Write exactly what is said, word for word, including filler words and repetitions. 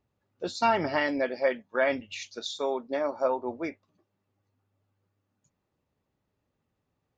The same hand that had brandished the sword now held a whip.